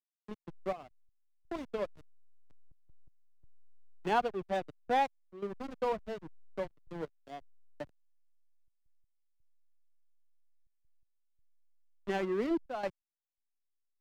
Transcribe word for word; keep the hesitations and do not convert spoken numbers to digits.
Now that we've had the track, we're going to go ahead and start the door back. Now you're inside